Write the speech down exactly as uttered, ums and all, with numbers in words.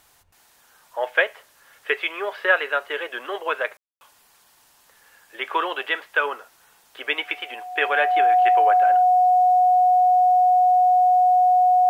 En fait, cette union sert les intérêts de nombreux acteurs. Les colons de Jamestown, qui bénéficient d'une paix relative avec les Powhatan,